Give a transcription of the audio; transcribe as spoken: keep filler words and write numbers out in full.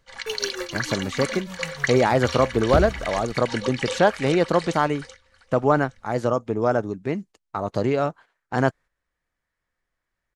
يحصل مشاكل. هي عايزه تربي الولد او عايزه تربي البنت بشكل هي اتربت عليه. طب وانا عايز اربي الولد والبنت على طريقه انا